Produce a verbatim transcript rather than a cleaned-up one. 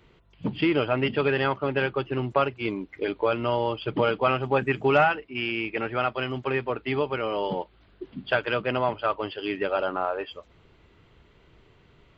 Sí, nos han dicho que teníamos que meter el coche en un parking, el cual no se por el cual no se puede circular, y que nos iban a poner en un polideportivo, pero o sea, creo que no vamos a conseguir llegar a nada de eso.